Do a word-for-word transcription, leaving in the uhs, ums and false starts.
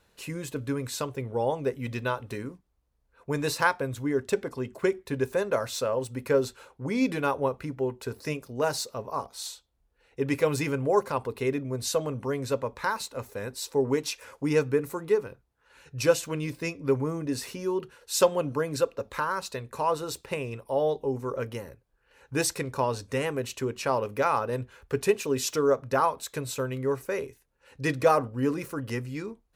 accused of doing something wrong that you did not do? When this happens, we are typically quick to defend ourselves because we do not want people to think less of us. It becomes even more complicated when someone brings up a past offense for which we have been forgiven. Just when you think the wound is healed, someone brings up the past and causes pain all over again. This can cause damage to a child of God and potentially stir up doubts concerning your faith. Did God really forgive you?